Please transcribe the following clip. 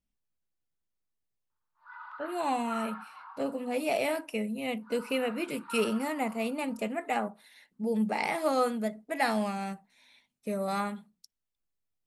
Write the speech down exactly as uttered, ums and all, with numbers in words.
Đúng rồi, tôi cũng thấy vậy á, kiểu như là từ khi mà biết được chuyện á là thấy Nam Chánh bắt đầu buồn bã hơn và bắt đầu à, kiểu à,